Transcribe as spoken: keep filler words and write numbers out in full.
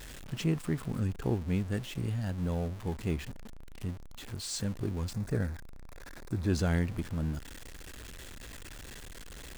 but she had frequently told me that she had no vocation. It just simply wasn't there. The desire to become a nun.